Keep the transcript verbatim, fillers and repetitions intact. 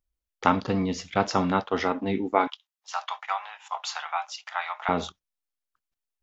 "Tamten nie zwracał na to żadnej uwagi, zatopiony w obserwacji krajobrazu."